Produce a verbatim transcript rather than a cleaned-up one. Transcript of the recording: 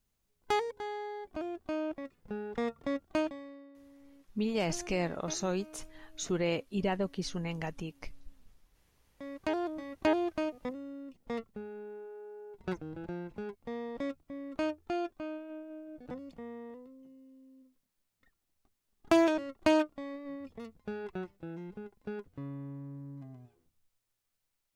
Mila esker Osoitz zure iradokizunengatik.